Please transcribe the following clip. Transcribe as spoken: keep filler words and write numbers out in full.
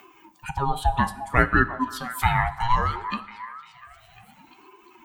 It also doesn't vibrate with some fire in the area.